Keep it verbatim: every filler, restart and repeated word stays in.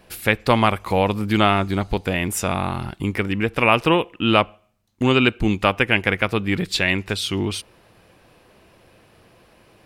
effetto Amarcord di una, di una potenza incredibile. Tra l'altro la, una delle puntate che hanno caricato di recente su